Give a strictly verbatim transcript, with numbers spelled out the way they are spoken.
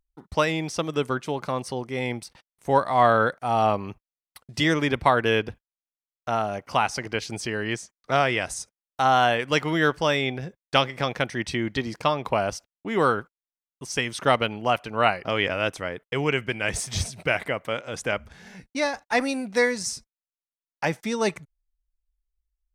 playing some of the Virtual Console games for our um, dearly departed uh, Classic Edition series. Ah, uh, yes. Uh, like when we were playing Donkey Kong Country two Diddy's Kong Quest, we were save scrubbing left and right. Oh, yeah, that's right. It would have been nice to just back up a, a step. Yeah, I mean, there's... I feel like